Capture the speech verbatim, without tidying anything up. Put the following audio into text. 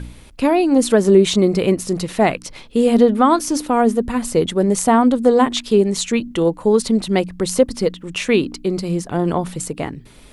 Carrying this resolution into instant effect, he had advanced as far as the passage when the sound of the latchkey in the street door caused him to make a precipitate retreat into his own office again.